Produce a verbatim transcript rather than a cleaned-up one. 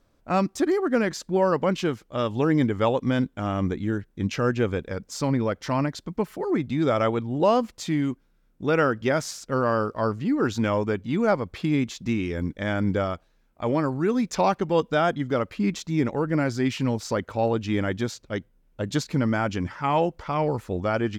Um, today we're going to explore a bunch of, of learning and development um, that you're in charge of at, at Sony Electronics. But before we do that, I would love to let our guests or our, our viewers know that you have a P H D, and, and uh, I want to really talk about that. You've got a P H D in organizational psychology, and I just I, I just can imagine how powerful that